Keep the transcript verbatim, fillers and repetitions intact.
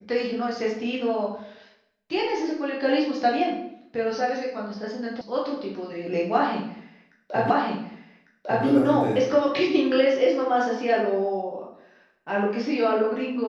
te dije, no, ese estilo, tienes ese coloquialismo, está bien, pero sabes que cuando estás en otro tipo de lenguaje, lenguaje, a mí no, es como que en inglés es nomás así a lo, a lo que sé yo, a lo gringo.